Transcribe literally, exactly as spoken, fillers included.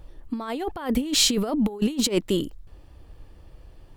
मायोपाधी शिव बोली जेती।